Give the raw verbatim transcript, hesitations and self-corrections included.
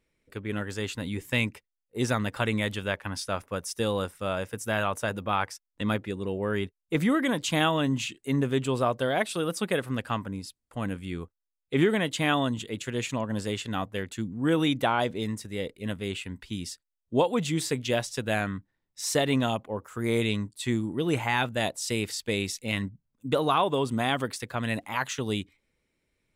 It could be an organization that you think is on the cutting edge of that kind of stuff, but still, if uh, if it's that outside the box, they might be a little worried. If you were going to challenge individuals out there, actually, let's look at it from the company's point of view. If you're going to challenge a traditional organization out there to really dive into the innovation piece, what would you suggest to them setting up or creating to really have that safe space and allow those mavericks to come in and actually